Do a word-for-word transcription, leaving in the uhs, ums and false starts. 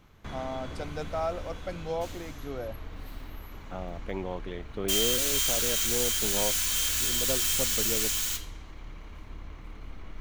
हाँ, चंद्रताल और पेंगोंग लेक जो है। हाँ, पेंगोंग लेक तो ये सारे अपने पेंगोंग, मतलब सब बढ़िया जगह।